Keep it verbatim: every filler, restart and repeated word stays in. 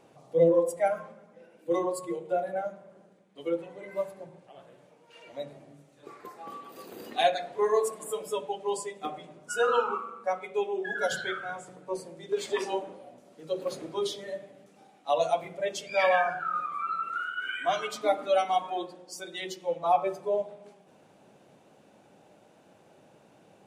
prorocká, prorocky obdarená. Dobre to hovorím, Vládko? Amen. A ja tak prorocky som chcel poprosiť, aby celú kapitolu Lukáš pätnásť, prosím, vydržte to, je to trošku dlhšie, ale aby prečítala mamička, ktorá má pod srdiečkom bábätko.